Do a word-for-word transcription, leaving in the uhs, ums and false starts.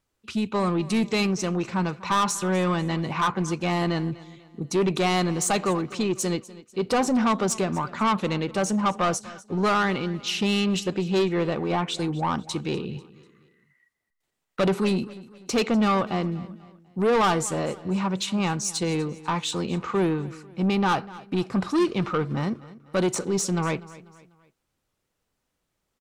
people and we do things and we kind of pass through, and then it happens again and we do it again, and the cycle repeats, and it it doesn't help us get more confident. It doesn't help us learn and change the behavior that we actually want to be. But if we take a note and realize that we have a chance to actually improve, it may not be complete improvement, but it's at least in the right